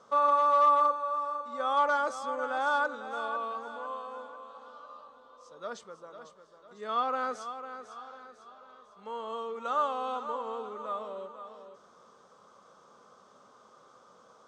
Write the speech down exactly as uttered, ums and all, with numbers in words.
یا رسول الله صداش بزن یا رسول مولا مولا